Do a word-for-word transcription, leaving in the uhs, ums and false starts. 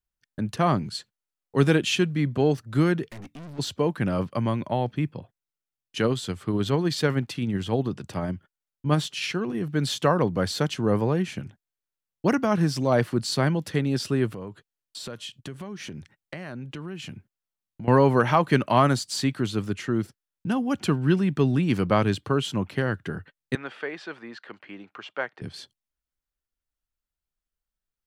and tongues, or that it should be both good and evil spoken of among all people. Joseph, who was only seventeen years old at the time, must surely have been startled by such a revelation. What about his life would simultaneously evoke such devotion and derision? Moreover, how can honest seekers of the truth know what to really believe about his personal character in the face of these competing perspectives?